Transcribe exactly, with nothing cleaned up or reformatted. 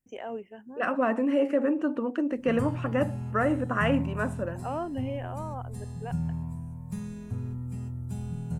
قوي فاهمه. لا وبعدين هي كبنت انتوا ممكن تتكلموا في حاجات برايفت عادي مثلا. اه ما هي اه بس لا.